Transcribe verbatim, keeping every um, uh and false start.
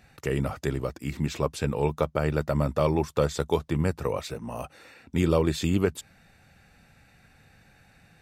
keinahtelivat ihmislapsen olkapäillä tämän tallustaessa kohti metroasemaa. Niillä oli siivet